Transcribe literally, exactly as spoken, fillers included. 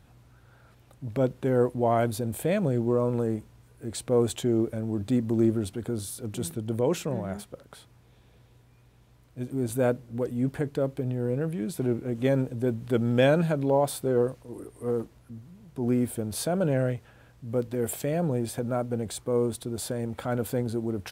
but their wives and family were only exposed to and were deep believers because of just the devotional mm-hmm. aspects. Is, is that what you picked up in your interviews? That it, again, the, the men had lost their uh, belief in seminary, but their families had not been exposed to the same kind of things that would have